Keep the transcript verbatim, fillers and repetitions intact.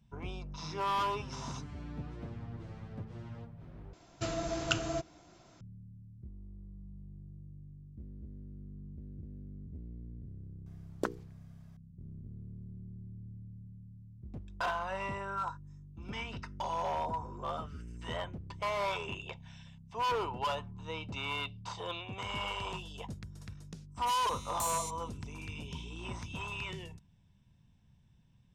Rejoice. I'll make all of them pay for what they did to me, for all of these years.